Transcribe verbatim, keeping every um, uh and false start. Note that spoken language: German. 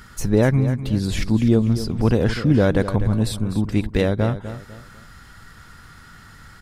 Während dieses Studiums wurde er Schüler der Komponisten Ludwig Berger